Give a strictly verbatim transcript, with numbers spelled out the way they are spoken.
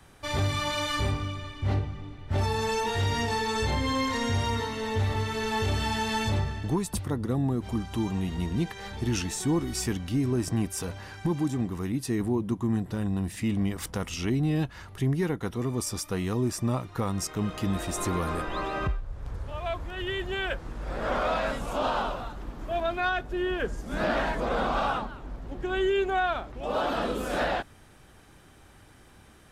Гость программы «Культурный дневник» – режиссер Сергей Лазница. Мы будем говорить о его документальном фильме «Вторжение», премьера которого состоялась на Каннском кинофестивале. Слава Украине! Героям слава! Слава нації! Смерть ворогам! Україна! Понад усе!